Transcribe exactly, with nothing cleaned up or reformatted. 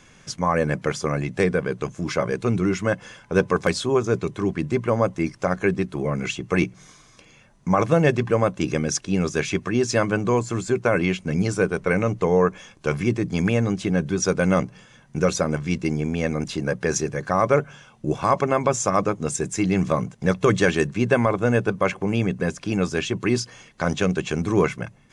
smarrjen e personaliteteve të fushave të ndryshme dhe përfaqësuesve të trupit diplomatik të akredituar në Shqipëri. Marrëdhëniet diplomatike mes Kinës dhe Shqipërisë janë vendosur zyrtarisht në njëzet e tre nëntor të vitit një mijë e nëntëqind e dyzet e nëntë, ndërsa në vitin një mijë e nëntëqind e pesëdhjetë e katër u hapën ambasadat në secilin vend. Në këto gjashtëdhjetë vite marrëdhëniet e bashkëpunimit mes Kinës dhe Shqipërisë kanë qenë të qëndrueshme.